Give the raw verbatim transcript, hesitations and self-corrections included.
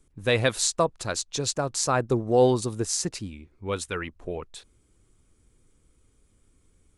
"They have stopped us just outside the walls of the city," was the report.